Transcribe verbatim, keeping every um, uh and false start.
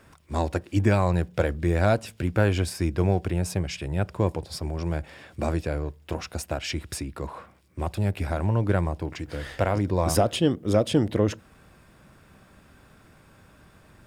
mal tak ideálne prebiehať v prípade, že si domov prinesieme šteniatko a potom sa môžeme baviť aj o troška starších psíkoch. Má to nejaký harmonogram, má to určité pravidlá? Začnem, začnem trošku